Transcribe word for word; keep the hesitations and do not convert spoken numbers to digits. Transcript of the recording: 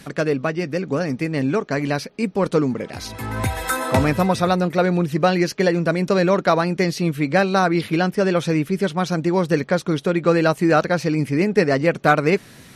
Marca del Valle del Guadalentín en Lorca, Águilas y Puerto Lumbreras. Comenzamos hablando en clave municipal y es que el Ayuntamiento de Lorca va a intensificar la vigilancia de los edificios más antiguos del casco histórico de la ciudad tras el incidente de ayer tarde